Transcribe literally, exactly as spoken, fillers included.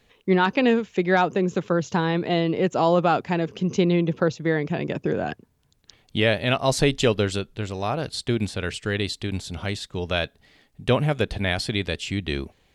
You're not going to figure out things the first time, and it's all about kind of continuing to persevere and kind of get through that. Yeah, and I'll say, Jill, there's a there's a lot of students that are straight A students in high school that don't have the tenacity that you do.